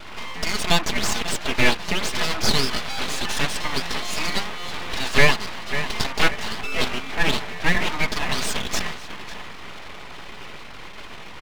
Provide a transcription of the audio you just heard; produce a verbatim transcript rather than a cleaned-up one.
These monster suits were their first time training for successfully conceiving, designing, conducting, and reporting very little research.